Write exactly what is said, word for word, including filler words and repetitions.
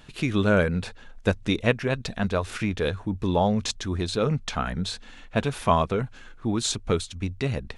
he learned that the Edred and Elfrida who belonged to his own times had a father who was supposed to be dead.